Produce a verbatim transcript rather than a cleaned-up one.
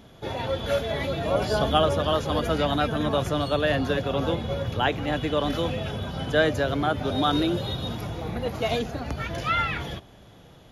सकाळ सकाळ समस्त जगन्नाथ दर्शन कले एंजॉय करंतु लाइक निहाती करंतु। जय जगन्नाथ। Good morning.